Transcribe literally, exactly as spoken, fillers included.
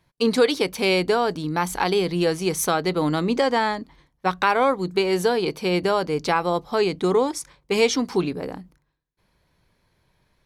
اینطوری که تعدادی مسئله ریاضی ساده به اونا میدادن و قرار بود به ازای تعداد جوابهای درست بهشون پولی بدن.